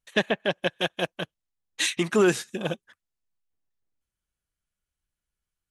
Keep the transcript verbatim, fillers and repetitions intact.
Inclusive,